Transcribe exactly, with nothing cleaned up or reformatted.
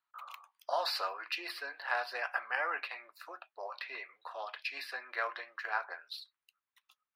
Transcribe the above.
Also, Giessen has an American football team called Giessen Golden Dragons.